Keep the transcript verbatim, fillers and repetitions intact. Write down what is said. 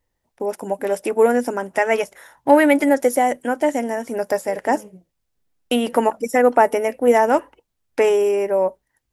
pues como que los tiburones o mantarrayas. Obviamente no te, sea- no te hacen nada si no te acercas y como que es algo para tener cuidado, pero